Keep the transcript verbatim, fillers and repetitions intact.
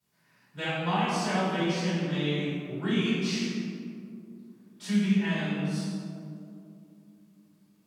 that my salvation may reach to the ends